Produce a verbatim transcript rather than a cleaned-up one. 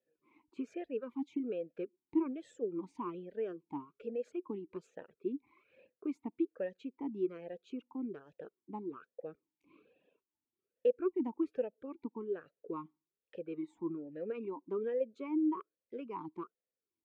Ci si arriva facilmente, però nessuno sa in realtà che nei secoli passati questa piccola cittadina era circondata dall'acqua. E proprio da questo rapporto con l'acqua che deve il suo nome, o meglio da una leggenda legata